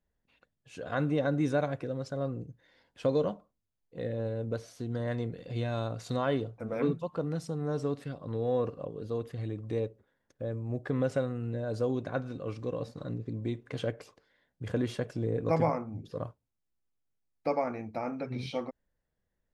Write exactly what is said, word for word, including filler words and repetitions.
ش- عندي عندي زرعة كده مثلا، شجرة، آه، بس ما يعني هي صناعية. كنت تمام. بفكر مثلا ان انا ازود فيها انوار او ازود فيها ليدات. فاهم؟ ممكن مثلا ازود عدد الاشجار اصلا عندي في البيت كشكل، بيخلي الشكل لطيف طبعا. بصراحة. طبعا انت عندك مم. الشجر